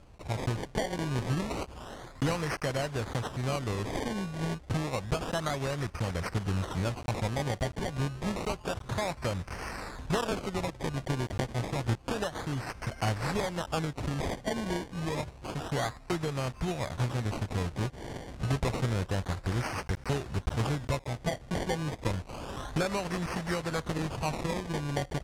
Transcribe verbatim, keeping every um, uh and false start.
Et en escalade, s'inclinant le pour Berkane Awen, et puis en basket demi-finale, transformant dans partir de dix-sept heures trente. Dans le reste de l'actualité, les trois concerts de Taylor Swift à Vienne, en Autriche, annulés hier, ce soir et demain pour raison de sécurité. Deux personnes ont été interpellées suspectées de projets d'attentats islamistes. La mort d'une figure de la télévision française,